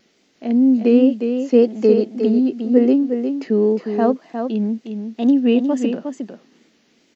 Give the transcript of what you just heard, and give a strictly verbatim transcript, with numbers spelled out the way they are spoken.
and they, they said they'd be willing, willing to help, help in, in any way possible. possible.